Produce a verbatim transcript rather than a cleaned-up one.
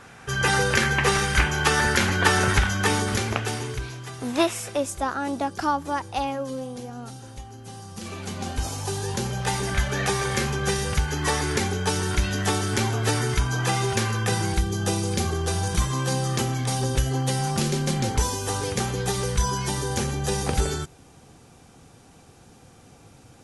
This is the undercover area.